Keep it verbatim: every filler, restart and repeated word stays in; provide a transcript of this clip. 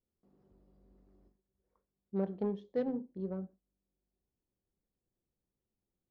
моргенштерн пиво